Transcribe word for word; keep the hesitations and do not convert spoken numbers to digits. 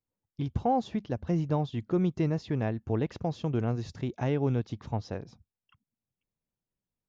Il prend ensuite la présidence du Comité national pour l'expansion de l'industrie aéronautique française.